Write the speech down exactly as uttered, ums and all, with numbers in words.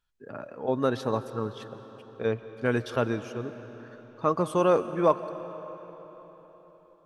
Ya, onlar inşallah finale çıkar. E, finale çıkar diye düşünüyorum. Kanka sonra bir baktık.